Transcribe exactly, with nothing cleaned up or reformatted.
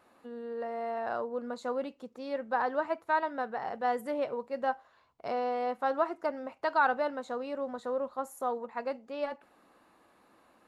ال والمشاوير الكتير، بقى الواحد فعلًا ما بقى بقى زهق وكده. آآ، فالواحد كان محتاج عربية لمشاويره ومشاويره الخاصة والحاجات ديّة.